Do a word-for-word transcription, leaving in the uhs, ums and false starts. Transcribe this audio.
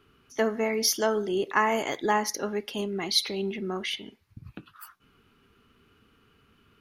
Though very slowly, I at last overcame my strange emotion.